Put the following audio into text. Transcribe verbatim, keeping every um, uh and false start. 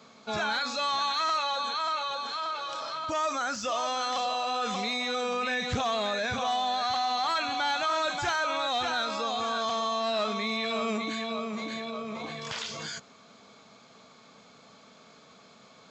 مزار میون کاروان منو تنها نزار میون